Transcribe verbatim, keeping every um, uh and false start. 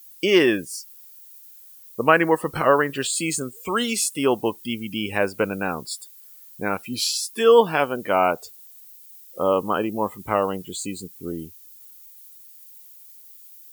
is the Mighty Morphin Power Rangers Season three Steelbook D V D has been announced. Now, if you still haven't got uh, Mighty Morphin Power Rangers Season three,